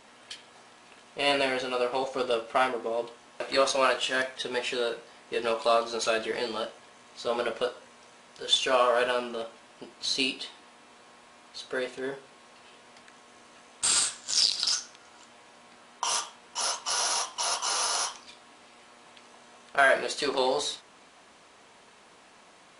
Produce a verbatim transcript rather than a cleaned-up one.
And there's another hole for the primer bulb. You also want to check to make sure that you have no clogs inside your inlet. So I'm going to put the straw right on the seat, spray through. Alright, there's two holes.